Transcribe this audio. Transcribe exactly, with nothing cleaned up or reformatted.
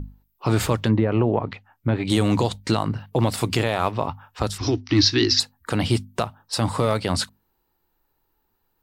har vi fört en dialog med Region Gotland om att få gräva för att förhoppningsvis kunna hitta Sven Sjögrens